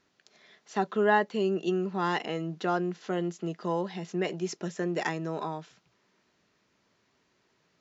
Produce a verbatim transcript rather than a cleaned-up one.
Sakura Teng Ying Hua and John Fearns Nicoll has Met This Person that I know of